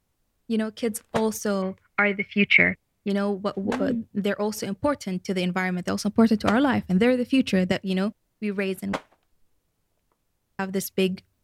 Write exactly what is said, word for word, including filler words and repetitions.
You know, kids also are the future. You know, what, what Mm. they're also important to the environment. They're also important to our life, and they're the future that you know we raise and have this big